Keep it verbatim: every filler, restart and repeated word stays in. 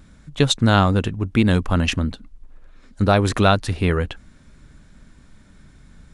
just now that it would be no punishment, and I was glad to hear it.